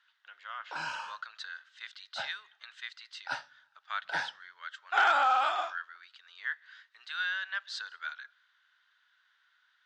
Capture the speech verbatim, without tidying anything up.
And I'm Josh. Welcome to fifty-two and fifty-two, a podcast where we watch one movie for every week in the year and do an episode about it.